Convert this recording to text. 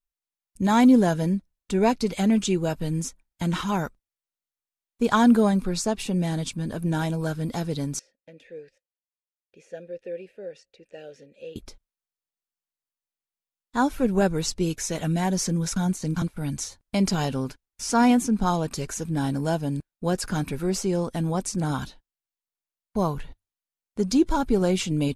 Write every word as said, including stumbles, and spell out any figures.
nine eleven, directed energy weapons, and HAARP. The ongoing perception management of nine eleven evidence and truth. December thirty-first, two thousand eight. Alfred Weber speaks at a Madison, Wisconsin conference entitled Science and Politics of nine eleven, What's Controversial and What's Not. Quote, the depopulation matrix